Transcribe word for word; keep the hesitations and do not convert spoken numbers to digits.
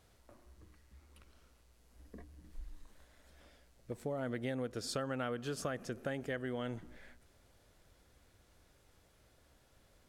Before I begin with the sermon, I would just like to thank everyone